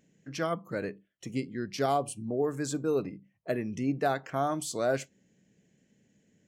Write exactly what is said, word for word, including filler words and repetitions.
your job credit to get your jobs more visibility at Indeed.com slash